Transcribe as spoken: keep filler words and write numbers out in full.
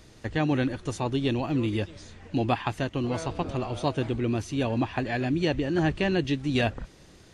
تكاملا اقتصاديا وأمنيا، مباحثات وصفتها الأوساط الدبلوماسية ومحا الإعلامية بأنها كانت جدية